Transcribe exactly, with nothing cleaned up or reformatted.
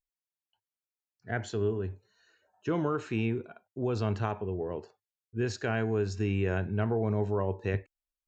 Absolutely. Joe Murphy was on top of the world. This guy was the uh, number one overall pick.